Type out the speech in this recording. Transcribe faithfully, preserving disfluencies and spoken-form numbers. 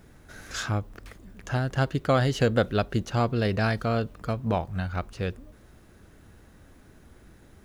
ครับถ้าถ้าพี่ก้อยให้เชิญแบบรับผิดชอบอะไรได้ก็ก็บอกนะครับเชิญ